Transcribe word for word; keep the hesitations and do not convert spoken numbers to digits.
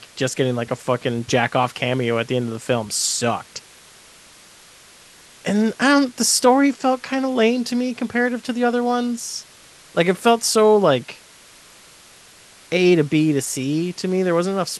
just getting like a fucking jack-off cameo at the end of the film sucked. And I don't, the story felt kind of lame to me comparative to the other ones. Like, it felt so, like, A to B to C to me. There wasn't enough